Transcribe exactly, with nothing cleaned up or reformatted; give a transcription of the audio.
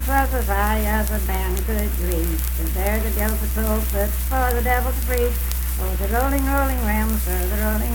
'Twas as high as a man could reach, and there the Guild Patrol stood for the devil to preach. Oh, the rolling, rolling Rams, sir, the rolling